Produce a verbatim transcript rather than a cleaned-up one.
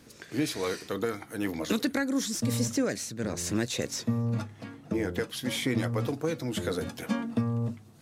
весело, тогда они в Москве. Ну, ты про Грушинский фестиваль собирался начать. Нет, я посвящение, а потом поэтому сказать-то.